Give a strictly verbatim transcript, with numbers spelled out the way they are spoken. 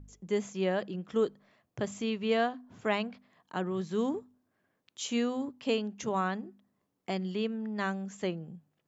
this year include Percival Frank Aroozoo, Chew Kheng Chuan, and Lim Nang Seng.